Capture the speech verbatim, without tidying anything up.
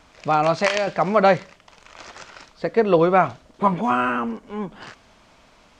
Và nó sẽ cắm vào đây, sẽ kết nối vào. Quăng quăng.